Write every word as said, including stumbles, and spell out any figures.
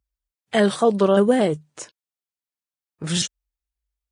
الخضروات. vž